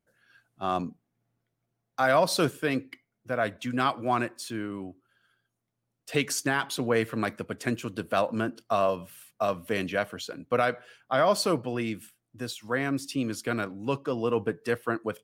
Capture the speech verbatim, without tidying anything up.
Um, I also think that I do not want it to take snaps away from like the potential development of of Van Jefferson. But I I also believe this Rams team is going to look a little bit different with